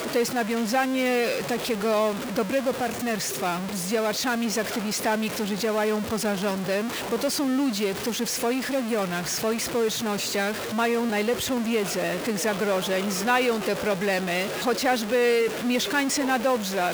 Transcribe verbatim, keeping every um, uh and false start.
To jest nawiązanie takiego dobrego partnerstwa z działaczami, z aktywistami, którzy działają poza rządem, bo to są ludzie, którzy w swoich regionach, w swoich społecznościach mają najlepszą wiedzę tych zagrożeń, znają te problemy. Chociażby mieszkańcy Nadodrza,